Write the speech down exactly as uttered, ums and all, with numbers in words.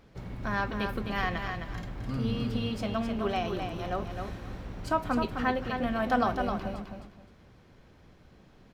เป็นเด็กฝึกงานนะที่ที่ฉันต้องดูแลอยู่อย่างเงี้ยแล้วชอบทำผิดพลาดเล็กๆน้อยๆตลอดตลอด